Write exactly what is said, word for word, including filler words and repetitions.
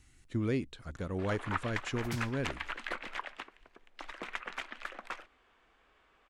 Too late. I've got a wife and five children already.